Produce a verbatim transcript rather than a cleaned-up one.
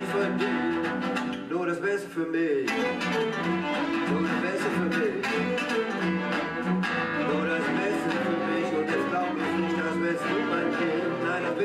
For you, know what's best for me. Know what's best for me. Know what's best für mich und es glaubt mir nicht, das Beste, mein Kind. Nein, das